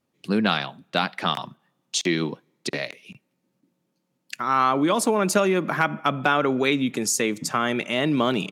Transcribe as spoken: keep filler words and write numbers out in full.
Blue Nile dot com today. Uh, we also want to tell you about a way you can save time and money